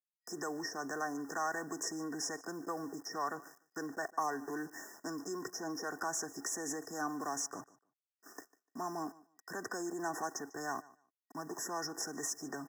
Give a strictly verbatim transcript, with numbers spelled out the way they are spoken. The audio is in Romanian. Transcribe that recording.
Chidă ușa de la intrare, bâțâindu-se când pe un picior, când pe altul, în timp ce încerca să fixeze cheia în broască. Mamă, cred că Irina face pe ea. Mă duc să o ajut să deschidă.